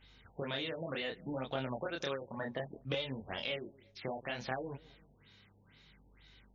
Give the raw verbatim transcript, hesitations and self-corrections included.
Pues marido, hombre, ya- bueno, cuando me acuerdo te voy a comentar. Ven, Juan, él se ha cansado.